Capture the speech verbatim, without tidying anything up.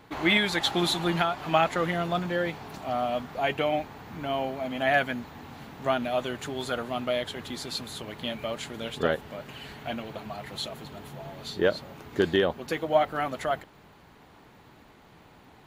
We use exclusively Hamatro here in Londonderry. Uh, I don't know, I mean, I haven't run other tools that are run by X R T Systems, so I can't vouch for their stuff, right. But I know the Hamatro stuff has been flawless. Yeah, so good deal. We'll take a walk around the truck.